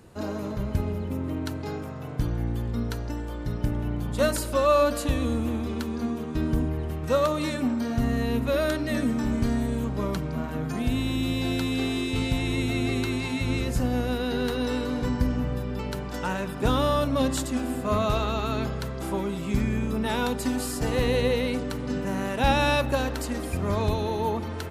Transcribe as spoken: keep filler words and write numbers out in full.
Just for two, though you never knew you were my reason. I've gone much too far for you now to say that I've got to throw